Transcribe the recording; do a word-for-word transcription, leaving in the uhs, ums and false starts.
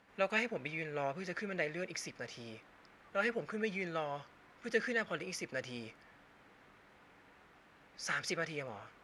แล้วก็ให้ผมไปยืนรอเพื่อจะขึ้นบันไดเลื่อนอีกสิบนาทีแล้วให้ผมขึ้นไปยืนรอเพื่อจะขึ้นแอร์พอร์ตลิงก์อีกสิบนาทีสามสิบนาทีหรอ